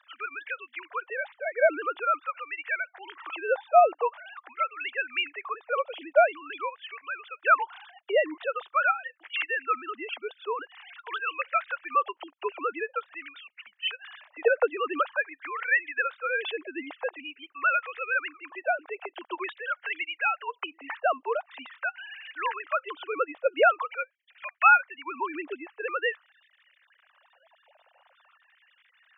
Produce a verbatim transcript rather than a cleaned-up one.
Supermercato di un quartiere assai grande, maggioranza afroamericana con un fucile d'assalto, comprato legalmente con estrema facilità in un negozio, ormai lo sappiamo, e ha iniziato a sparare, uccidendo almeno dieci persone. Come se non bastasse, ha filmato tutto su una diretta streaming su Twitch. Si tratta di uno dei massacri più orrendi della storia recente degli Stati Uniti, ma la cosa veramente inquietante è che tutto questo era premeditato e di stampo razzista. L'uomo infatti è un suprematista bianco che fa parte di quel movimento di estrema destra.